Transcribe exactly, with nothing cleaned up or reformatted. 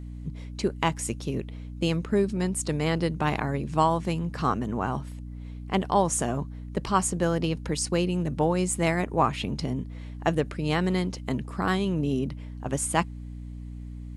to execute the improvements demanded by our evolving Commonwealth, and also the possibility of persuading the boys there at Washington of the preeminent and crying need of a second